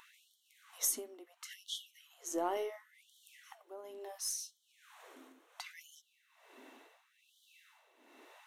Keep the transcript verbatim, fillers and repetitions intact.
You seem to be touched with a desire and willingness to release.